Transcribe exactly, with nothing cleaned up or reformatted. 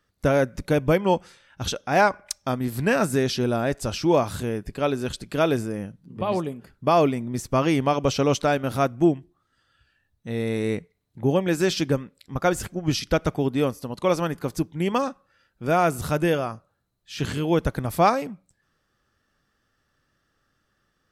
באים לו, עכשיו, היה המבנה הזה של העץ השוח, תקרא לזה איך שתקרא לזה. באולינג. באולינג, מספרים, ארבע, שלוש, שתיים, אחת, בום. גורם לזה שגם מכבי שיחקו בשיטת אקורדיון, זאת אומרת, כל הזמן התכווצו פנימה, ואז חדרה שחררו את הכנפיים,